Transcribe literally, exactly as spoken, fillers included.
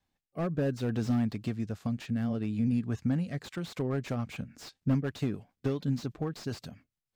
Our beds are designed to give you the functionality you need with many extra storage options. Number two. Built-in support system.